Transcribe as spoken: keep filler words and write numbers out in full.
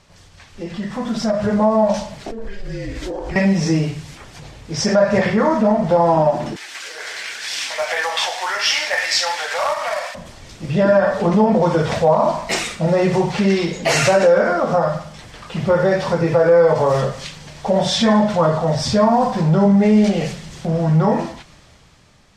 et qu'il faut tout simplement organiser. Et ces matériaux, donc, dans ce qu'on appelle l'anthropologie, la vision de l'homme, eh bien, au nombre de trois, on a évoqué les valeurs, qui peuvent être des valeurs conscientes ou inconscientes, nommées ou non.